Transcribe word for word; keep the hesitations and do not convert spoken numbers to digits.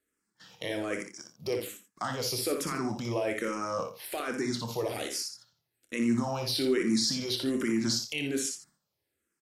And like the, I guess the subtitle would be like uh, five days before the heist. And you go into it and you see this group and you're just in this